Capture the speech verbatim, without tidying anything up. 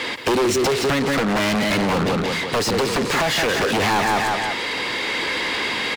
It is different for men and women. There's a different pressure that you have